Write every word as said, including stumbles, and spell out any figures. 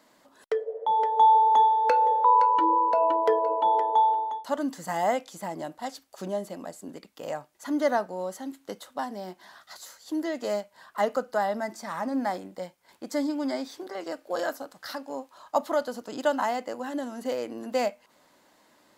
서른두 살 기사년 팔십구 년생 말씀드릴게요. 삼재라고 삼십 대 초반에 아주 힘들게 알 것도 알만치 않은 나이인데 이천십구 년에 힘들게 꼬여서도 가고 엎으러져서도 일어나야 되고 하는 운세에 있는데